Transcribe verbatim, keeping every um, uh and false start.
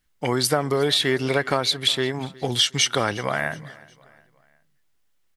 O yüzden böyle şehirlere karşı bir şeyim oluşmuş galiba yani.